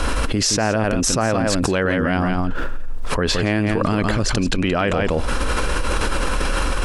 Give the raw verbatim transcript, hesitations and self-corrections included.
He sat up in silence, glaring around, for his hands were unaccustomed to be idle.